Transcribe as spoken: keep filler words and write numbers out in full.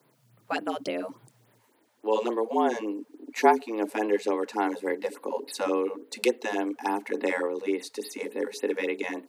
what they'll do? Well, number one, tracking offenders over time is very difficult. So to get them after they are released to see if they recidivate again,